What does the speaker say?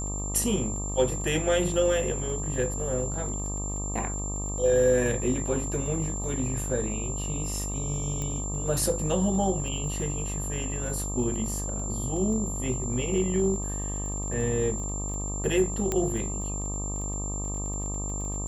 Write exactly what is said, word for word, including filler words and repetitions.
Sim, pode ter, mas não é, o meu objeto não é uma camisa. Tá. É, ele pode ter um monte de cores diferentes, e mas só que normalmente a gente vê ele nas cores azul, vermelho, é, preto ou verde.